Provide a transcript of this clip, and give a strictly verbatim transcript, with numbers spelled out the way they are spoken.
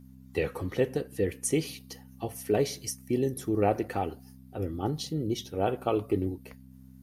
Der komplette Verzicht auf Fleisch ist vielen zu radikal, aber manchen nicht radikal genug.